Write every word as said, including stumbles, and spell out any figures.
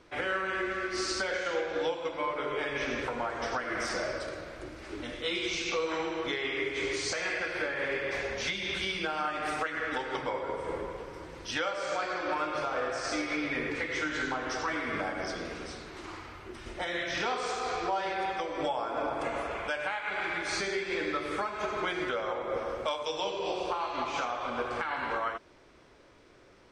Very special locomotive engine for my train set. An H O gauge Santa Fe G P nine freight locomotive. Just like the ones I had seen in pictures in my train magazines. And just like the one that happened to be sitting in the front window of the local hobby shop in the town where I